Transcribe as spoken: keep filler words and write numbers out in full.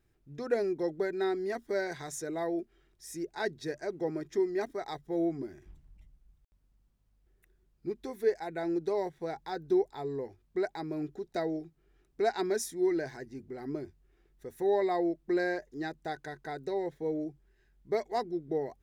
Do ɖe ŋgɔgbe na míaƒe haselawo si adze egɔme tso míaƒe aƒewo me. Nutove aɖaŋudɔwɔƒe ado alɔ kple ame ŋkutawo kple ame siwo le hadzigblea me, fefewɔlawo kple nyatakakadɔwɔƒewo be woagbugbɔ